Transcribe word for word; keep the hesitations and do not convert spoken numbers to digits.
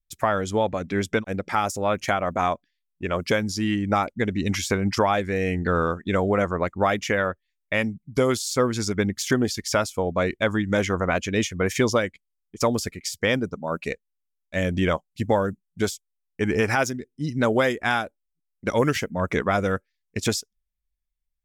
prior as well, but there's been in the past a lot of chatter about, you know, Gen Z not going to be interested in driving or, you know, whatever, like rideshare. And those services have been extremely successful by every measure of imagination, but it feels like it's almost like expanded the market. And, you know, people are just, it, it hasn't eaten away at the ownership market. Rather, it's just